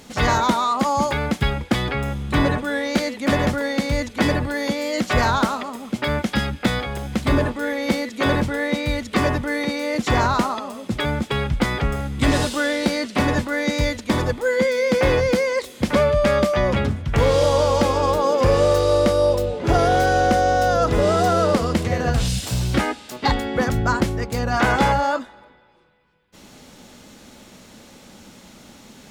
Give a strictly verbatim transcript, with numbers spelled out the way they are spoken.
y'all. Give me the bridge, give me the bridge, give me the bridge, y'all. Give me the bridge, give me the bridge, give me the bridge, y'all. Give me the bridge, give me the bridge, give me the bridge. Get up.